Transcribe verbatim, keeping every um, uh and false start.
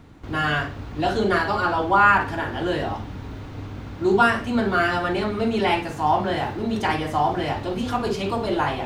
นาแล้วคือนาต้องอาละวาดขนาดนั้นเลยเหรอรู้ป่ะที่มันมาวันนี้มันไม่มีแรงจะซ้อมเลยอ่ะไม่มีใจจะซ้อมเลยอ่ะจนพี่เข้าไปเช็คก็เป็นไรอ่ะ